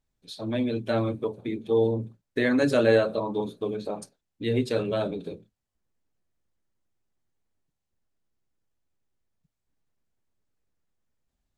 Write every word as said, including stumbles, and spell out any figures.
समय मिलता है मेरे को फ्री तो तैरने चले जाता हूँ दोस्तों के साथ। यही चल रहा है अभी तक।